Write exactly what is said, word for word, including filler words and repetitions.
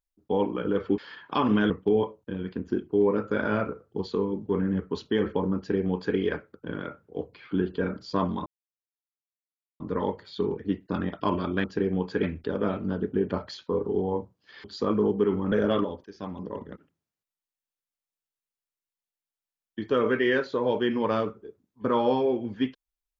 fotboll eller fot- anmäl på eh, vilken tid på året det är och så går ni ner på spelformen tre mot tre eh, och flikar samman drag så hittar ni alla längd tre mot tre där när det blir dags för att futsal då beroende era lag till sammandragen. Utöver det så har vi några bra och viktiga